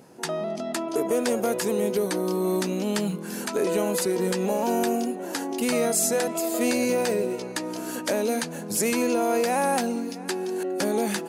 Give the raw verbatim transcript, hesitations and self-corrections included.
Bébé n'est pas timide, les gens se demandent qui est cette fille. Elle est si loyale, elle est